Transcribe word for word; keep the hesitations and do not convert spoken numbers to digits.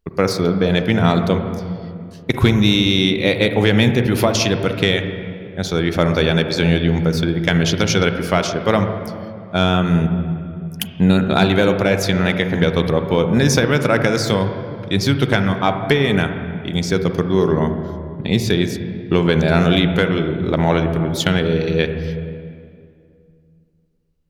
il prezzo del bene più in alto e quindi è, è ovviamente più facile perché adesso devi fare un tagliando, hai bisogno di un pezzo di ricambio eccetera eccetera, è più facile, però um, non, a livello prezzi non è che è cambiato troppo. Nel Cybertruck adesso innanzitutto che hanno appena iniziato a produrlo nei States, lo venderanno lì per la mole di produzione e